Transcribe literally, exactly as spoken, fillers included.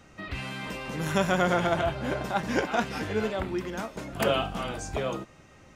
Anything I'm leaving out? Uh, on a scale